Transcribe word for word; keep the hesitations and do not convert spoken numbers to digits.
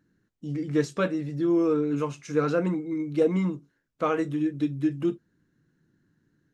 Il, il laisse pas des vidéos, euh, genre tu verras jamais une, une gamine parler de, de, de, d'autres